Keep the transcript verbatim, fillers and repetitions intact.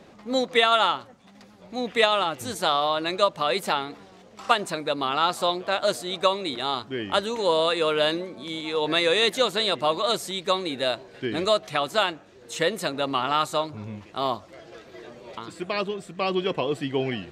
目标啦，目标啦，至少能够跑一场半程的马拉松，大概二十一公里啊。对。啊，如果有人以我们有一位救生有跑过二十一公里的，能够挑战全程的马拉松，嗯、哦。十八周，十八周就要跑二十一公里。